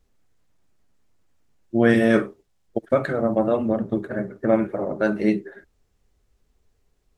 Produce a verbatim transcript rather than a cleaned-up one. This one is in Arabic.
و... وفاكر رمضان برضو كان بتبقى في رمضان إيه؟